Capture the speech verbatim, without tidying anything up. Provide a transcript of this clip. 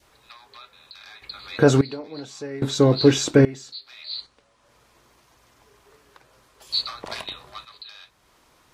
because we don't want to save, so I'll push space.